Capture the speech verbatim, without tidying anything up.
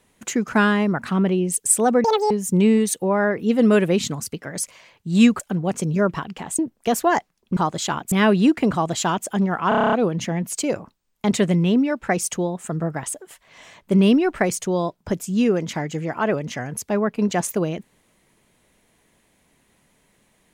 true crime or comedies, celebrity interviews, news, or even motivational speakers. You on what's in your podcast. And guess what? Call the shots. Now you can call the shots on your auto insurance too. Enter the Name Your Price tool from Progressive. The Name Your Price tool puts you in charge of your auto insurance by working just the way it